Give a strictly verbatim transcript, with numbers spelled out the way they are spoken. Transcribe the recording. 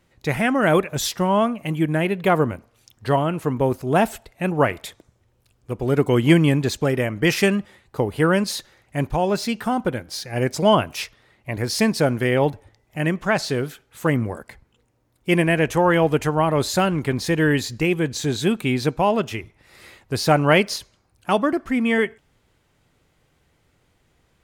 to hammer out a strong and united government drawn from both left and right. The political union displayed ambition, coherence, and policy competence at its launch, and has since unveiled an impressive framework. In an editorial, the Toronto Sun considers David Suzuki's apology. The Sun writes, Alberta Premier